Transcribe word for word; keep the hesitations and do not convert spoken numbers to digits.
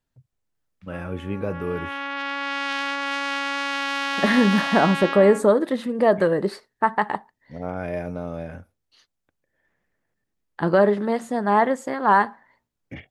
É, os Vingadores. Nossa, conheço outros Vingadores. Ah, é, não, é. Agora os mercenários, sei lá.